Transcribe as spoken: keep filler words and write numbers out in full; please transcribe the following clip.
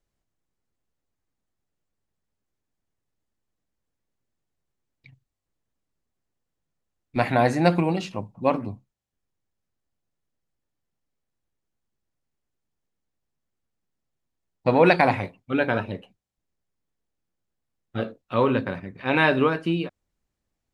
ما احنا عايزين ناكل ونشرب برضه. طب اقول لك على حاجه اقول لك على حاجه اقول لك على حاجه انا دلوقتي